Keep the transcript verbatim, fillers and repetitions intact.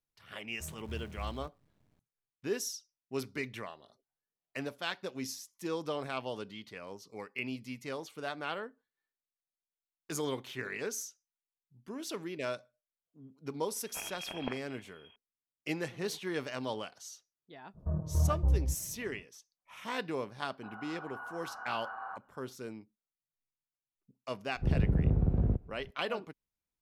tiniest little bit of drama. This was big drama. And the fact that we still don't have all the details, or any details for that matter, is a little curious. Bruce Arena, the most successful manager in the history of M L S. Yeah. Something serious had to have happened to be able to force out a person of that pedigree, right? I don't